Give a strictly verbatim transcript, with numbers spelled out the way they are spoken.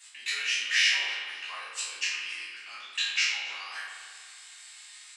Because you show it, replied Fudge, when you get an unintentional rhyme.